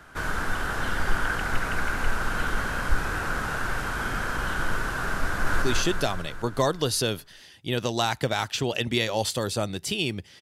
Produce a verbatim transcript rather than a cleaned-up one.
Should dominate regardless of, you know, the lack of actual N B A All-Stars on the team.